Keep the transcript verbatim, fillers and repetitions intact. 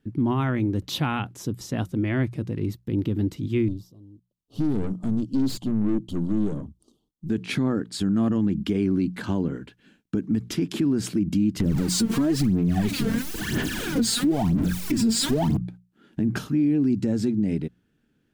admiring the charts of South America that he's been given to use. Here, on the eastern route to Rio, the charts are not only gaily colored, but meticulously detailed and surprisingly accurate. A swamp is a swamp, and clearly designated.